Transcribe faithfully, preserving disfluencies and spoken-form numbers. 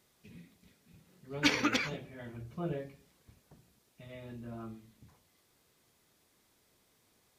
He runs a Planned Parenthood clinic, and um,